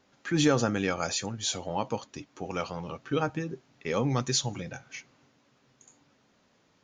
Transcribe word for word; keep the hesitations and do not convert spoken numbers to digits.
Plusieurs améliorations lui seront apportées pour le rendre plus rapide et augmenter son blindage.